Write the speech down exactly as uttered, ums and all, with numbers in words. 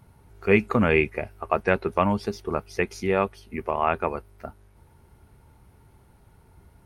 Kõik on õige, aga teatud vanuses tuleb seksi jaoks juba aega võtta.